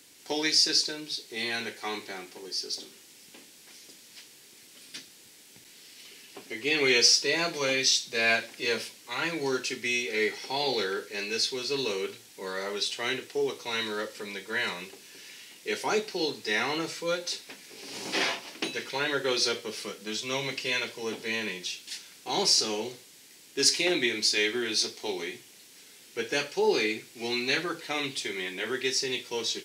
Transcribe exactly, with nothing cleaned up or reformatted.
pulley systems and a compound pulley system. Again, we established that if I were to be a hauler and this was a load, or I was trying to pull a climber up from the ground, if I pull down a foot, the climber goes up a foot. There's no mechanical advantage. Also, this cambium saver is a pulley, but that pulley will never come to me. It never gets any closer